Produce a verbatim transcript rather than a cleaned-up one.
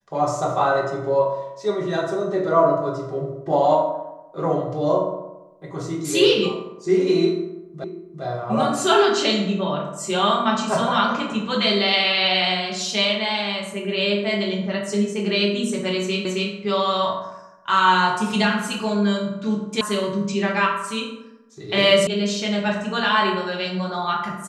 possa fare tipo, sì, io mi fidanzo con te, però dopo tipo un po' rompo e così ti Sì, vedo. Sì? Beh, beh, non allora. solo c'è il divorzio, ma ci sono anche tipo delle scene segrete, delle interazioni segreti, se per esempio ah, ti fidanzi con tutti o tutti i ragazzi, eh, Sì. delle scene particolari dove vengono accazzati